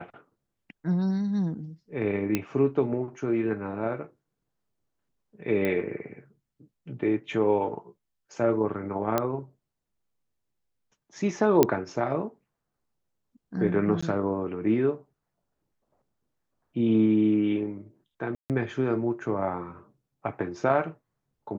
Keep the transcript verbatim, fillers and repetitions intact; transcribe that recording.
Mm. Eh, disfruto mucho de ir a nadar. Eh, de hecho, salgo renovado. Sí salgo cansado, pero no Ujú. salgo dolorido. Y también me ayuda mucho a, a pensar,